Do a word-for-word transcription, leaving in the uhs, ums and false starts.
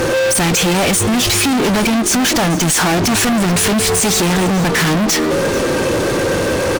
Seither ist nicht viel über den Zustand des heute fünfundfünfzigjährigen bekannt.